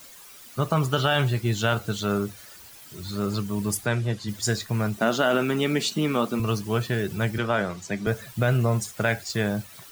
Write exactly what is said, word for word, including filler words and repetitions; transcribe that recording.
No tam zdarzają się jakieś żarty, że, że żeby udostępniać i pisać komentarze, ale my nie myślimy o tym rozgłosie nagrywając, jakby będąc w trakcie